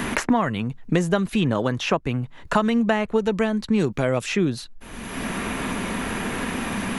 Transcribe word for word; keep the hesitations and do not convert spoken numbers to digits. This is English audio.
Next morning, Miss Damfino went shopping, coming back with a brand new pair of shoes.